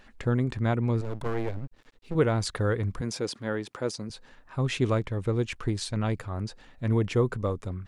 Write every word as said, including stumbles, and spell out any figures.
Turning to Mademoiselle Bourienne, he would ask her in Princess Mary's presence how she liked our village priests and icons, and would joke about them.